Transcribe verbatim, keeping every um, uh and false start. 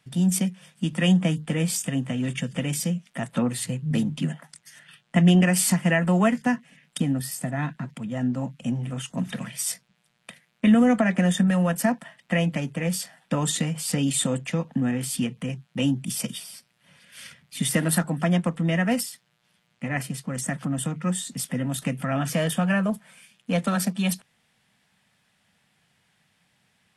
quince y treinta y tres, treinta y ocho, trece, catorce, veintiuno. También gracias a Gerardo Huerta, quien nos estará apoyando en los controles. El número para que nos envíe un WhatsApp, treinta y tres, doce, sesenta y ocho, noventa y siete, veintiséis. Si usted nos acompaña por primera vez, gracias por estar con nosotros. Esperemos que el programa sea de su agrado y a todas aquellas